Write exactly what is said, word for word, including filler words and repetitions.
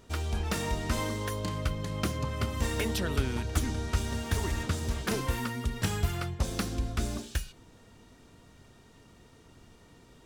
Interlude two, three, four.